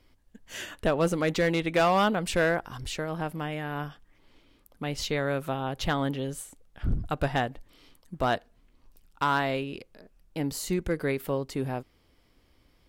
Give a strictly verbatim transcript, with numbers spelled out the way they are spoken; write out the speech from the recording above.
that wasn't my journey to go on. I'm sure I'm sure I'll have my uh, my share of uh, challenges up ahead. But I am super grateful to have